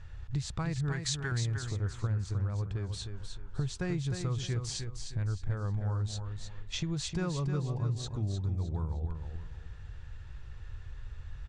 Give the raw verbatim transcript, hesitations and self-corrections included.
Despite, Despite her experience, her experience with her friends and relatives, relatives her stage her associates, associates and her paramours, paramours she was still she was a little unschooled in the world.